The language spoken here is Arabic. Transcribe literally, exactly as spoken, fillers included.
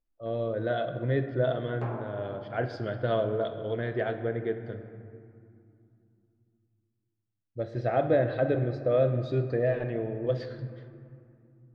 اه لا، اغنيه لا امان، آه، مش عارف سمعتها ولا لا، الاغنيه دي عجباني جدا. بس ساعات بينحدر مستواه الموسيقي يعني وبس.